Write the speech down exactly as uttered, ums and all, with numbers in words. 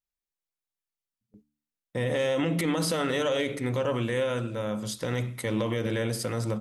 آه، ممكن مثلا ايه رأيك نجرب اللي هي الفستانك الابيض اللي هي لسه نازلة